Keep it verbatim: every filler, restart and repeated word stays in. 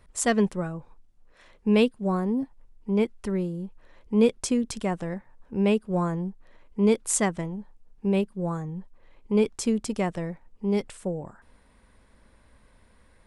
Seventh row. Make one, knit three, knit two together, make one, knit seven, make one, knit two together, knit four.